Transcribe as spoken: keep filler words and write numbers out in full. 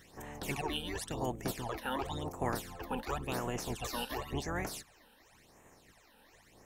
and can be used to hold people accountable in court when code violations result in injury,